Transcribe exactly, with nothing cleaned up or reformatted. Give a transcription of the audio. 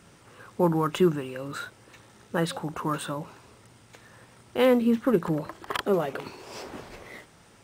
World War Two videos. Nice cool torso. And he's pretty cool. I like him.